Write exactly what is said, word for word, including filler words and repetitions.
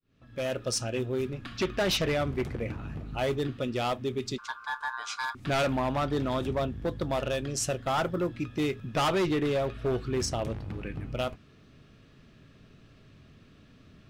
ਪੈਰ ਪਸਾਰੇ ਹੋਏ ਨੇ। ਚਿੱਟਾ ਸ਼ਰੇਆਮ ਵਿਕ ਰਿਹਾ ਹੈ। ਆਏ ਦਿਨ ਪੰਜਾਬ ਦੇ ਵਿੱਚ ਨਾਲ ਮਾਵਾਂ ਦੇ ਨੌਜਵਾਨ ਪੁੱਤ ਮਰ ਰਹੇ ਨੇ। ਸਰਕਾਰ ਵੱਲੋਂ ਕੀਤੇ ਦਾਅਵੇ ਜਿਹੜੇ ਆ ਉਹ ਖੋਖਲੇ ਸਾਬਤ ਹੋ ਰਹੇ ਨੇ। ਪਰ